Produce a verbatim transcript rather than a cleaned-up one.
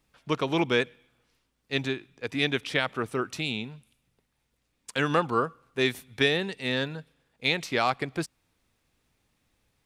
Look a little bit into at the end of chapter thirteen. And remember, they've been in Antioch and Pisidia.